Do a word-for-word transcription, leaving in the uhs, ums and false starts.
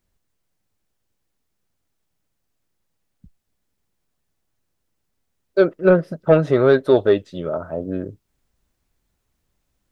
那那是通勤会坐飞机吗？还是